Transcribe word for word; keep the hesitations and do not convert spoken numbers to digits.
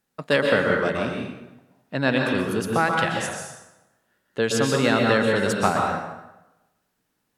out there for everybody, and that includes this podcast. There's somebody out there for this pod.